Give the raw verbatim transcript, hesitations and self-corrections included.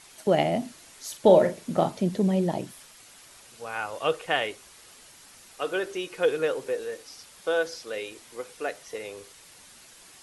That's where sport got into my life. Wow, okay. I'm going to decode a little bit of this. Firstly, reflecting